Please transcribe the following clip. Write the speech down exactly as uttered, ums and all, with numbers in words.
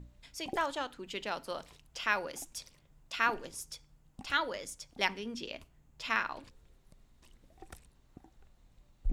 所以道教图就叫做 Taoist Taoist Taoist 两个音节 Tao